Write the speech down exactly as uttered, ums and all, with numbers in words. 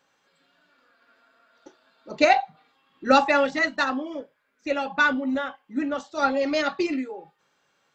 OK? L'on fait un geste d'amour, c'est leur bas moun nan, yon non soirée mais en pile yo.